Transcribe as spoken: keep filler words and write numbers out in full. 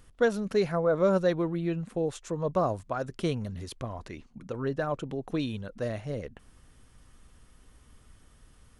Presently, however, they were reinforced from above by the king and his party, with the redoubtable queen at their head.